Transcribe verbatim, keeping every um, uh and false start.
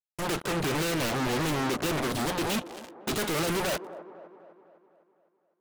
được công tiến lên này muốn mình được lên một vị trí nhất định ấy, thì chắc chắn là như vậy.